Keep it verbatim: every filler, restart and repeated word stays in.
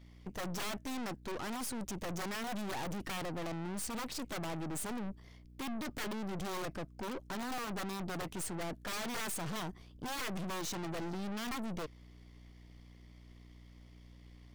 ಜಾತಿ ಮತ್ತು ಅನುಸೂಚಿತ ಜನಾಂಗೀಯ ಅಧಿಕಾರಗಳನ್ನು ಸುರಕ್ಷಿತವಾಗಿರಿಸಲು ತಿದ್ದುಪಡಿ ವಿಧೇಯಕಕ್ಕೂ ಅನುಮೋದನೆ ದೊರಕಿಸುವ ಕಾರ್ಯ ಸಹ ಈ ಅಧಿವೇಶನದಲ್ಲಿ ನಡೆದಿದೆ.